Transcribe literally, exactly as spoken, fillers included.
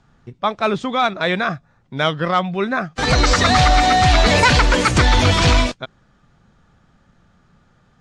Pangkalusugan, ayun na, nag-rumble na.